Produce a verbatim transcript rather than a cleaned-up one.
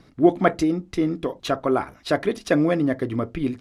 wuok matin tin to chako lal. Chakre tich ang'wen nyaka Jumapil,